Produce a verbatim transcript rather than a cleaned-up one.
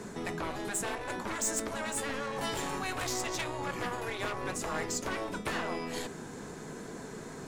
The compass and the course is clear as hell. We wish that you would hurry up and strike, strike the bell.